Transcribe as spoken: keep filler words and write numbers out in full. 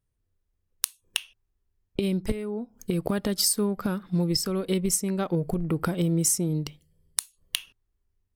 Empeewo ekwata kisooka mu bisolo ebisinga okudduka emisinde.